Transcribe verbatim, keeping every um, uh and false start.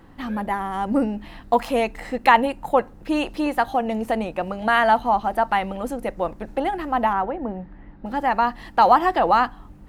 ธรรมดามึงโอเคคือการที่คนพี่พี่สักคนนึงสนิทกับมึงมากแล้วพอเขาจะไปมึงรู้สึกเจ็บปวดเป็นเรื่องธรรมดาเว้ยมึงมึงเข้าใจป่ะแต่ว่าถ้าเกิดว่า